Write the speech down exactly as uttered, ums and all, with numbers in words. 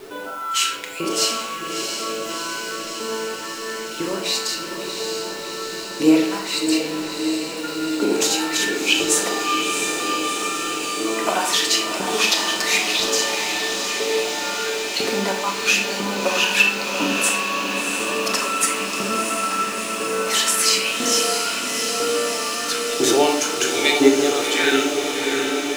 Чувствуете? Miłość, wierność i uczciwość małżeńska oraz życie miłosne aż do śmierci. Jak mi dopomóż mi Boże Wszechmogący w Trójcy i wszyscy święci. Złączył człowiek, niech nie rozdzieli.